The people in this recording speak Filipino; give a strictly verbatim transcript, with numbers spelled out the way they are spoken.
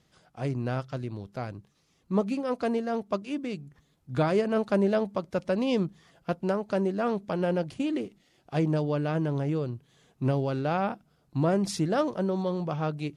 ay nakalimutan. Maging ang kanilang pag-ibig, gaya ng kanilang pagtatanim at ng kanilang pananaghili, ay nawala na ngayon. Nawala man silang anumang bahagi